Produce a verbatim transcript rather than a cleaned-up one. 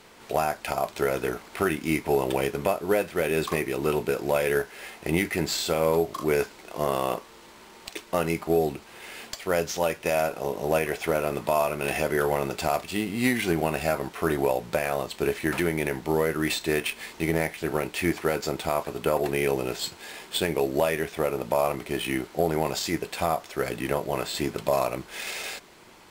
black top thread. They're pretty equal in weight. The red thread is maybe a little bit lighter, and you can sew with uh, unequaled threads like that, a, a lighter thread on the bottom and a heavier one on the top. But you usually want to have them pretty well balanced. But if you're doing an embroidery stitch, you can actually run two threads on top of the double needle and a single lighter thread on the bottom, because you only want to see the top thread. You don't want to see the bottom.